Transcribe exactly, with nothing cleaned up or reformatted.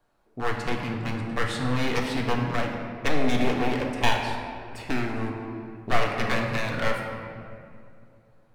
were taking things personally if she didn't like immediately attach to like the grandparent or